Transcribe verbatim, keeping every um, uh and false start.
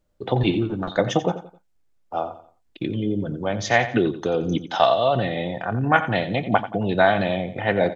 thông hiểu về mặt cảm xúc á. Ờ, kiểu như mình quan sát được ờ, nhịp thở nè, ánh mắt nè, nét mặt của người ta nè, hay là